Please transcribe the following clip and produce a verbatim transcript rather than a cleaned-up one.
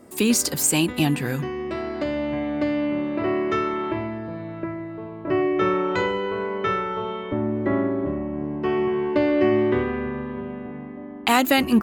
Feast of Saint Andrew. Advent